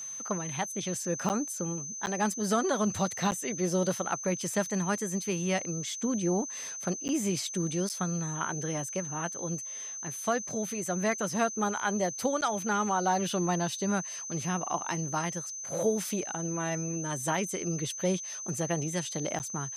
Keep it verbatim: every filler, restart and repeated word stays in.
Willkommen, ein herzliches Willkommen zu einer ganz besonderen Podcast-Episode von Upgrade Yourself, denn heute sind wir hier im Studio von Easy Studios von Andreas Gebhardt und ein Vollprofi ist am Werk, das hört man an der Tonaufnahme alleine schon meiner Stimme und ich habe auch ein weiteres Profi an meiner Seite im Gespräch und sage an dieser Stelle erstmal